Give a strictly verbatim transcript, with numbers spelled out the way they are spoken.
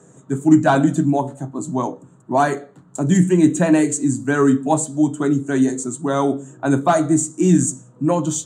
the fully diluted market cap as well, right? I do think a ten X is very possible, twenty, thirty X as well. And the fact this is not just